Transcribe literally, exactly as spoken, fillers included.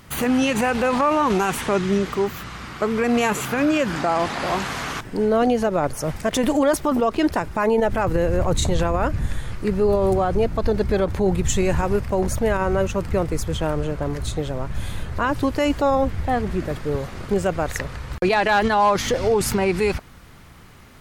Jestem niezadowolona z chodników. W ogóle miasto nie dba o to. No nie za bardzo. Znaczy u nas pod blokiem tak, pani naprawdę odśnieżała i było ładnie. Potem dopiero pługi przyjechały po ósmej, a ona już od piątej słyszałam, że tam odśnieżała. A tutaj to tak widać było, nie za bardzo. Ja rano o ósmej wychodzę.